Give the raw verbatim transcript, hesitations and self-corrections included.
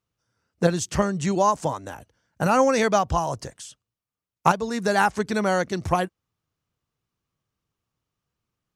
that has turned you off on that. And I don't want to hear about politics. I believe that African American pride